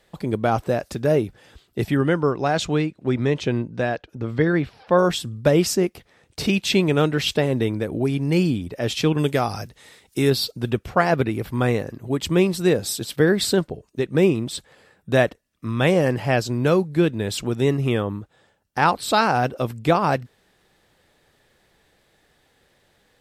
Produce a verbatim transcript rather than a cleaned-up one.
talking about that today. If you remember last week, we mentioned that the very first basic teaching and understanding that we need as children of God is the depravity of man, which means this. It's very simple. It means that man has no goodness within him outside of God